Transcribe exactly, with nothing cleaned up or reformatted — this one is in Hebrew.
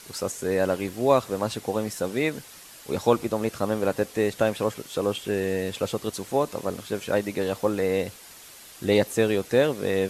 מבוסס על הריווח ומה שקורה מסביב. הוא יכול פתאום להתחמם ולתת שתיים שלוש שלשות רצופות, אבל אני חושב שאיידיגר יכול לייצר יותר,